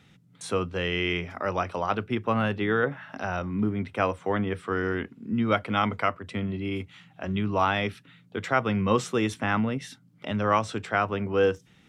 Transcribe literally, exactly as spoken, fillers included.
So they are like a lot of people in Adira, um, moving to California for new economic opportunity, a new life. They're traveling mostly as families, and they're also traveling with